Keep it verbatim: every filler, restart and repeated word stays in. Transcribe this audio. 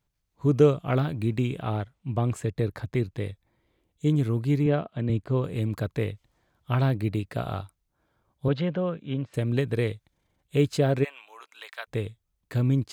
ᱦᱩᱫᱟᱹ ᱟᱲᱟᱜ ᱜᱤᱰᱤ ᱟᱨ ᱵᱟᱝ ᱥᱮᱴᱮᱨ ᱠᱷᱟᱹᱛᱤᱨᱛᱮ ᱤᱧ ᱨᱩᱜᱤ ᱨᱮᱭᱟᱜ ᱟᱹᱱᱟᱹᱭᱠᱟᱹᱣ ᱮᱢ ᱠᱟᱛᱮ ᱟᱲᱟᱜ ᱜᱤᱰᱤ ᱠᱟᱜᱼᱟ ᱚᱡᱮᱫᱚ ᱤᱧ ᱥᱮᱢᱞᱮᱫ ᱨᱮ ᱮᱭᱤᱪ ᱟᱨ ᱨᱮᱱ ᱢᱩᱲᱩᱫ ᱞᱮᱠᱟᱛᱮ ᱠᱟᱹᱢᱤᱧ